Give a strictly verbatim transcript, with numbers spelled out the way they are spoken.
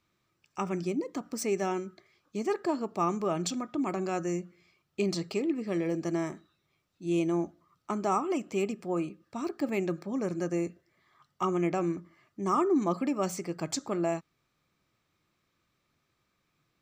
அவன் என்ன தப்பு செய்தான்? எதற்காக பாம்பு அன்று மட்டும் அடங்காது என்ற கேள்விகள் எழுந்தன. ஏனோ அந்த ஆளை தேடி போய் பார்க்க வேண்டும் போல் இருந்தது. அவனிடம் நானும் மகுடி வாசிக்க கற்றுக்கொள்ள